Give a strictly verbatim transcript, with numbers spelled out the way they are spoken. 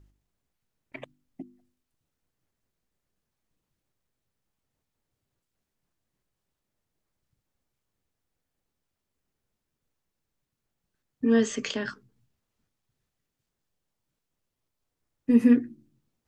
Ouais, c'est clair. Mhm.